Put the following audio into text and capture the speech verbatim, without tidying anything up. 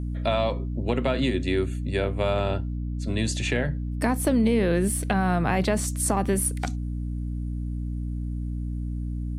Uh, what about you? Do you have, you have uh, some news to share? Got some news. Um, I just saw this